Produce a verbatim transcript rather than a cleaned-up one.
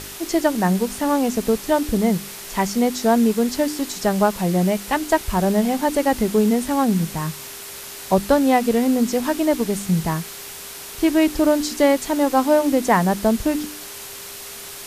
구체적 난국 상황에서도 트럼프는 자신의 주한미군 철수 주장과 관련해 깜짝 발언을 해 화제가 되고 있는 상황입니다. 어떤 이야기를 했는지 확인해 보겠습니다. 티비 토론 취재에 참여가 허용되지 않았던 풀